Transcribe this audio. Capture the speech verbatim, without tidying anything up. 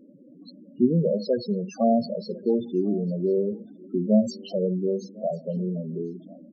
Giving ourselves in a trance as opposed to in a way prevents challenges by standing on those.